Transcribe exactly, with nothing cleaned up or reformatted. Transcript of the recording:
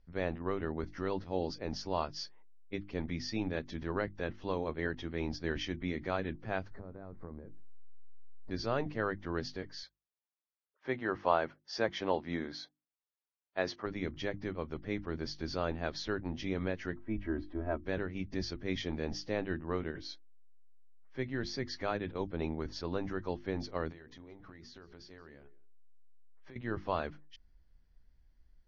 vanned rotor with drilled holes and slots, it can be seen that to direct that flow of air to vanes there should be a guided path cut out from it. Design characteristics. Figure five, Sectional views. As per the objective of the paper, this design have certain geometric features to have better heat dissipation than standard rotors. Figure six, guided opening with cylindrical fins are there to increase surface area. Figure five.